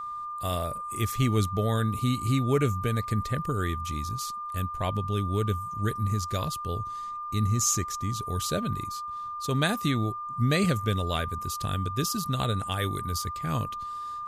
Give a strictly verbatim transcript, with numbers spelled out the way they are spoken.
uh, if he was born, he, he would have been a contemporary of Jesus and probably would have written his gospel in his sixties or seventies. So Matthew may have been alive at this time, but this is not an eyewitness account.